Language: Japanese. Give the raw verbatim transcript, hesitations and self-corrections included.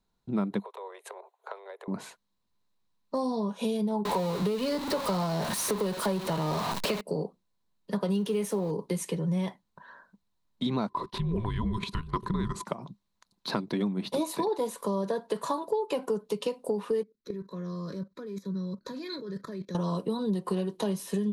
なんてことをいつも考えてます。ああ、へえ、なんかレビューとかすごい書いたら結構なんか人気出そうですけどね。今書き物読む人いなくないですか？ちゃんと読む人って。え、そうですか。だって観光客って結構増えてるから、やっぱりその多言語で書いたら読んでくれたりするん